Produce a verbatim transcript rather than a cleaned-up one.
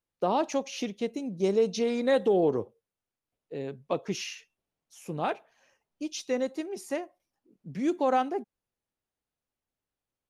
daha çok şirketin geleceğine doğru e, bakış sunar. İç denetim ise büyük oranda